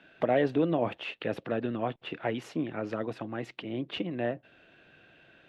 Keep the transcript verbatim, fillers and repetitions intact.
Praias do norte, que as praias do norte, aí sim, as águas são mais quentes, né?